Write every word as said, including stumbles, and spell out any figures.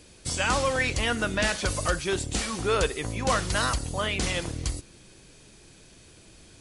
Salary and the matchup are just too good. If you are not playing him